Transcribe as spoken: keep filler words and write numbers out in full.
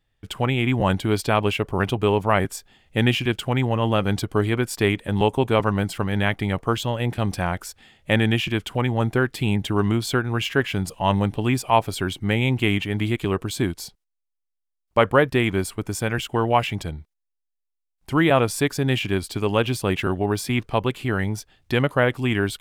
twenty eighty-one to establish a Parental Bill of Rights, Initiative twenty-one eleven to prohibit state and local governments from enacting a personal income tax, and Initiative twenty-one thirteen to remove certain restrictions on when police officers may engage in vehicular pursuits. By Brett Davis with the Center Square, Washington. Three out of six initiatives to the legislature will receive public hearings. Democratic leaders